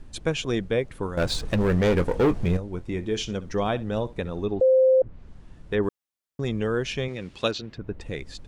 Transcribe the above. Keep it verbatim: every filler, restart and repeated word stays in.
specially baked for us, and were made of oatmeal with the addition of dried milk and a little. They were really nourishing and pleasant to the taste.